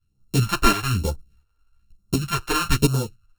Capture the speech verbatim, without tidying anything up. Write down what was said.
എനിക്ക് തോന്നുന്നില്ല. എനിക്ക് എത്രയും പെട്ടെന്ന്